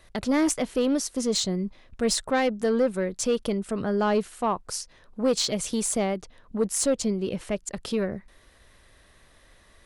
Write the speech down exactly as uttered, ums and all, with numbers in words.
At last a famous physician prescribed the liver taken from a live fox, which, as he said, would certainly effect a cure.